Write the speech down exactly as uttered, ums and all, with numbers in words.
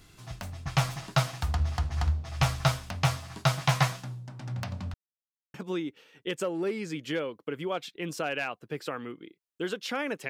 It's a lazy joke, but if you watch Inside Out, the Pixar movie, there's a Chinatown